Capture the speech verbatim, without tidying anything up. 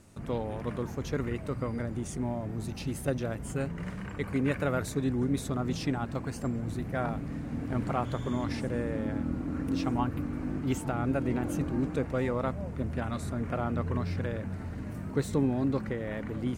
Rodolfo Cervetto, che è un grandissimo musicista jazz, e quindi attraverso di lui mi sono avvicinato a questa musica e ho imparato a conoscere, diciamo, anche gli standard innanzitutto, e poi ora pian piano sto imparando a conoscere questo mondo che è bellissimo.